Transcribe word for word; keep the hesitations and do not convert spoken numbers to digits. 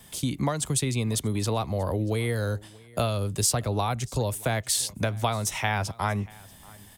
he, Martin Scorsese in this movie is a lot more aware of the psychological effects that violence has on